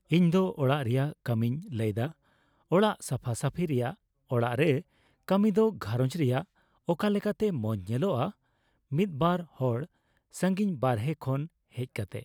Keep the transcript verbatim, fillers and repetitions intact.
ᱤᱧ ᱫᱚ ᱚᱲᱟᱜ ᱨᱮᱭᱟᱜ ᱠᱟᱹᱢᱤᱧ ᱞᱟᱹᱭᱫᱟ᱾ ᱚᱲᱟᱜ ᱥᱟᱯᱷᱟᱼᱥᱟᱹᱯᱷᱤ ᱨᱮᱭᱟᱜ᱾ ᱚᱲᱟᱜ ᱨᱮ ᱠᱟᱹᱢᱤ ᱫᱚ ᱜᱷᱟᱨᱚᱸᱡᱽ ᱨᱮᱭᱟᱜ ᱚᱠᱟ ᱞᱮᱠᱟᱛᱮ ᱢᱚᱸᱡᱽ ᱧᱮᱞᱚᱜᱼᱟ ᱢᱤᱫ ᱵᱟᱨ ᱦᱚᱲ ᱥᱟᱹᱜᱤᱧ ᱵᱟᱨᱦᱮ ᱠᱷᱚᱱ ᱦᱮᱡ ᱠᱟᱛᱮ